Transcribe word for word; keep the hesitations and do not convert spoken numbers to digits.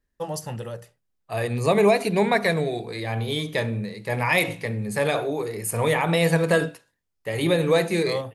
نظام اصلا دلوقتي. النظام الوقتي ان هم كانوا يعني ايه، كان كان عادي، كان سنه أو- ثانويه عامه هي سنه ثالثه تقريبا. الوقتي اه